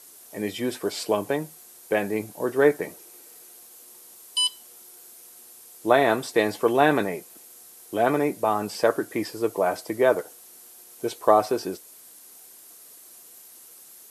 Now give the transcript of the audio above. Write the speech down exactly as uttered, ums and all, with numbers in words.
and is used for slumping, bending, or draping. LAM stands for laminate. Laminate bonds separate pieces of glass together. This process is